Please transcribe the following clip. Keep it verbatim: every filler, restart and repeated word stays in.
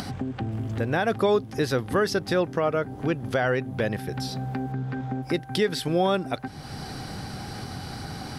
The NanoCoat is a versatile product with varied benefits. It gives one a